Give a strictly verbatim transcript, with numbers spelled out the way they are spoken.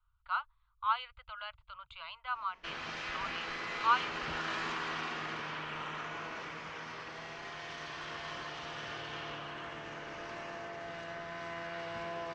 ஆயிரத்தி தொள்ளாயிரத்தி தொண்ணூற்றி ஐந்தாம் ஆண்டில் ஆயிரத்தி